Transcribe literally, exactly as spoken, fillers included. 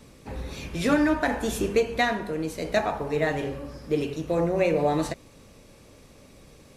Yo no participé tanto en esa etapa porque era del, del equipo nuevo, vamos a